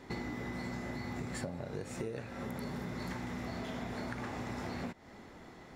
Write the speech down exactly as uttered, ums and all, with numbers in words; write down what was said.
Take some of this here.